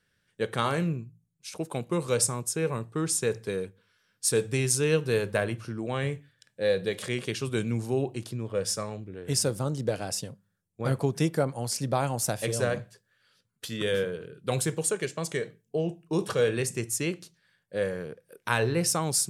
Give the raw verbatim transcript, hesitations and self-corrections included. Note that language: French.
il y a quand même, je trouve qu'on peut ressentir un peu cette, euh, ce désir de, d'aller plus loin, euh, de créer quelque chose de nouveau et qui nous ressemble. Et ce vent de libération. Ouais. Un côté comme on se libère, on s'affirme. Exact. Puis, euh, donc, c'est pour ça que je pense que, outre l'esthétique, euh, à l'essence